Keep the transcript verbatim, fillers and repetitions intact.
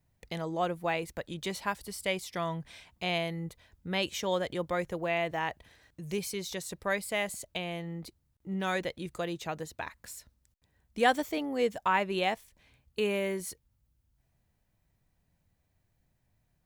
in a lot of ways, but you just have to stay strong and make sure that you're both aware that this is just a process and know that you've got each other's backs. The other thing with I V F is